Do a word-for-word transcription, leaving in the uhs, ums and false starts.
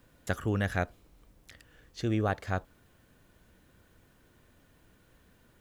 สักครู่นะครับชื่อวิวัฒน์ครับ